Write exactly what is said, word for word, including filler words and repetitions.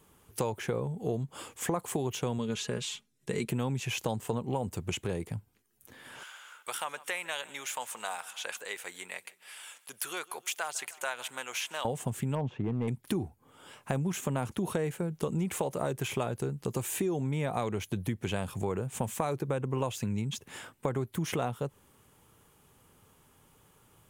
talkshow om vlak voor het zomerreces de economische stand van het land te bespreken. We gaan meteen naar het nieuws van vandaag, zegt Eva Jinek. De druk op staatssecretaris Menno Snel van Financiën neemt toe. Hij moest vandaag toegeven dat niet valt uit te sluiten dat er veel meer ouders de dupe zijn geworden van fouten bij de Belastingdienst, waardoor toeslagen